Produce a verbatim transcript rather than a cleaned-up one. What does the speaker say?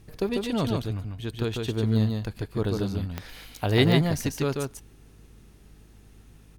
Tak to většinou řeknu, řeknu, že to ještě ve mně tak jako rezonuje. Ale je nějaká situace,